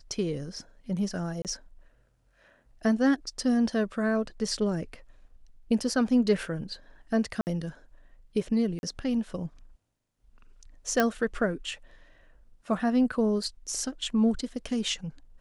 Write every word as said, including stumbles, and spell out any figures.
tears in his eyes. And that turned her proud dislike into something different and kinder, if nearly as painful. Self-reproach for having caused such mortification